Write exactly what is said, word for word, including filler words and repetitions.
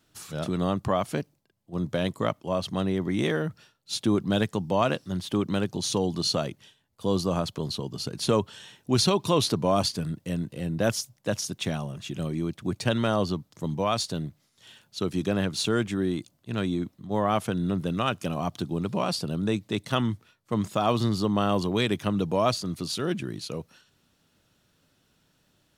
yeah. to a nonprofit, went bankrupt, lost money every year. Stewart Medical bought it, and then Stewart Medical sold the site, closed the hospital and sold the site. So we're so close to Boston, and, and that's that's the challenge. You know, you we're ten miles from Boston, so if you're going to have surgery, you know, you more often than not going to opt to go into Boston. I mean, they, they come from thousands of miles away to come to Boston for surgery. So